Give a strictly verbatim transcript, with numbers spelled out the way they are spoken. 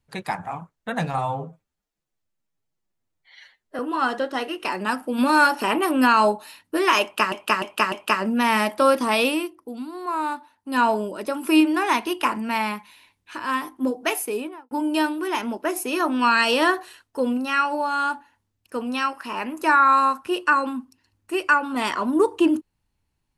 cái cảnh đó rất là ngầu. Đúng rồi, tôi thấy cái cảnh nó cũng ờ, khá là ngầu. Với lại cảnh cảnh cảnh cảnh mà tôi thấy cũng ờ, ngầu ở trong phim đó là cái cảnh mà à, một bác sĩ là quân nhân với lại một bác sĩ ở ngoài á cùng nhau ờ, cùng nhau khám cho cái ông cái ông mà ổng nuốt kim